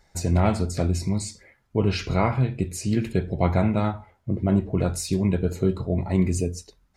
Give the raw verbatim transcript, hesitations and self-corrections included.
Nationalsozialismus wurde Sprache gezielt für Propaganda und Manipulation der Bevölkerung eingesetzt.